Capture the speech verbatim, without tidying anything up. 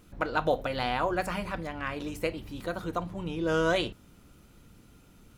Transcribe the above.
ระบบไปแล้วแล้วจะให้ทำยังไงรีเซ็ตอีกทีก็คือต้องพรุ่งนี้เลย